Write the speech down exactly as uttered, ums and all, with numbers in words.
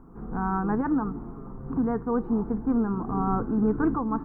наверное, является очень эффективным и не только в масштабе